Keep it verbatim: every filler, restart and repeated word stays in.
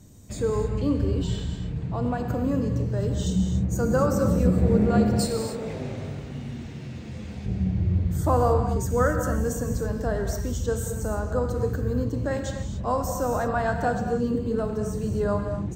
to English on my community page. So those of you who would like to follow his words and listen to entire speech, just uh, go to the community page. Also, I might attach the link below this video